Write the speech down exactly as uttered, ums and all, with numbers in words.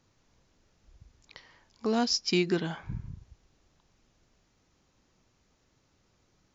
глаз тигра